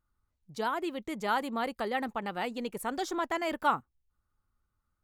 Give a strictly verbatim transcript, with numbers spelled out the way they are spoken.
ஜாதி விட்டு ஜாதி மாறி கல்யாணம் பண்ணவன் இன்னைக்கு சந்தோஷமா தானே இருக்கான்?